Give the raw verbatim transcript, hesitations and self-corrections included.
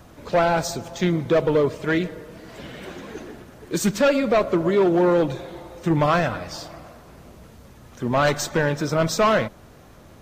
class of two thousand three, is to tell you about the real world through my eyes, through my experiences, and I'm sorry.